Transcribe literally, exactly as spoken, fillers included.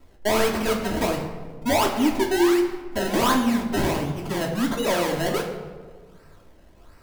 or to make the point more beautifully than one used before. You can have beauty already.